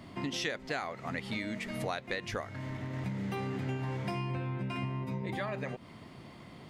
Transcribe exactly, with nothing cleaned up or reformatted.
and shipped out on a huge flatbed truck. Hey, Jonathan.